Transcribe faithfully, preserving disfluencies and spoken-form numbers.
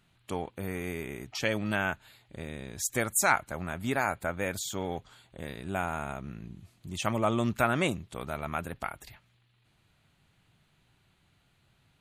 eh, c'è una eh, sterzata, una virata verso eh, la, diciamo, l'allontanamento dalla madrepatria.